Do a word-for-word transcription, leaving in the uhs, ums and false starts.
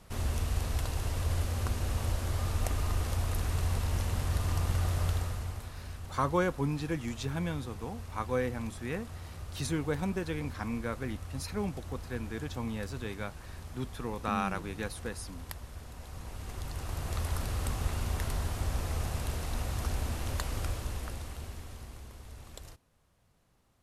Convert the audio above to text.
과거의 본질을 유지하면서도 과거의 향수에 기술과 현대적인 감각을 입힌 새로운 복고 트렌드를 정의해서 저희가 누트로다라고 음. 얘기할 수가 있습니다.